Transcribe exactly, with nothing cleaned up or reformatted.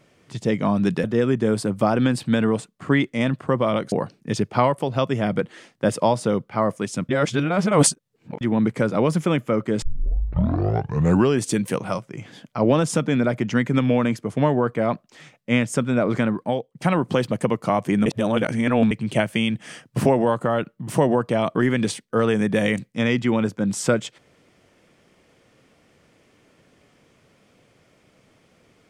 to take on the daily dose of vitamins, minerals, pre and probiotics. It's a powerful, healthy habit that's also powerfully simple. Yeah, I said I was do one because I wasn't feeling focused and I really just didn't feel healthy. I wanted something that I could drink in the mornings before my workout and something that was going to kind of replace my cup of coffee and the only you know making caffeine before workout, before workout, or even just early in the day. And A G one has been such